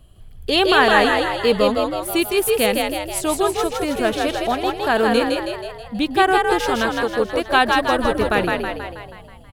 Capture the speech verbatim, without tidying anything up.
MRI এবং CT scan শ্রবণ শক্তি হ্রাসের অনেক কারণের বিকারত্ব শনাক্ত করতে কার্যকর হতে পারে।